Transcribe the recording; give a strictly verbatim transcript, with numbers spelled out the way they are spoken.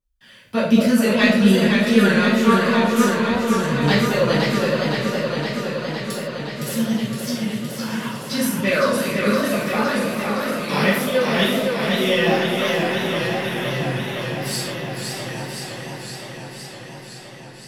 But because it had me here and I feel like I feel like I feel like I feel like I feel like I feel like I feel like just barely. There was like a five. I feel like yeah, yeah, yeah.